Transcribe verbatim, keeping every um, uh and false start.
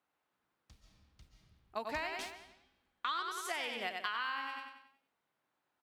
Okay? I'm saying that I